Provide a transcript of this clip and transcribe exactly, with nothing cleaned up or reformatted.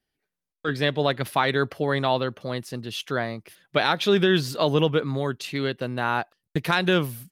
for example, like a fighter pouring all their points into strength. But actually, there's a little bit more to it than that. To kind of